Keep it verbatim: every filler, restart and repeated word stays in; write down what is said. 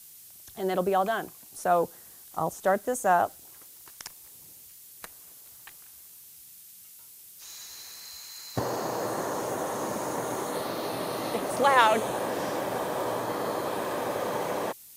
and it'll be all done. So I'll start this up. It's loud.